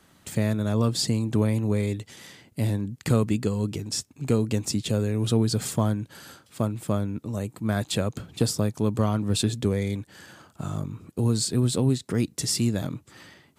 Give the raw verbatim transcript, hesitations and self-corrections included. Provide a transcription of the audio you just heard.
fan, and I love seeing Dwayne Wade and Kobe go against go against each other. It was always a fun, fun, fun like matchup, just like LeBron versus Dwayne. Um, it was it was always great to see them,